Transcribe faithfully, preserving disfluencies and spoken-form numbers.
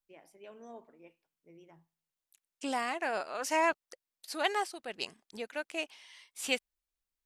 Sería, sería un nuevo proyecto de vida. Claro, o sea, suena súper bien. Yo creo que si